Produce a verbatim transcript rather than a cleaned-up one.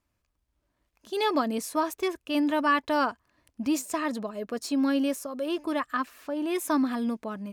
किनभने स्वास्थ्य केन्द्रबाट डिस्चार्ज भएपछि मैले सबै कुरा आफैले सम्हाल्नुपर्ने थियो।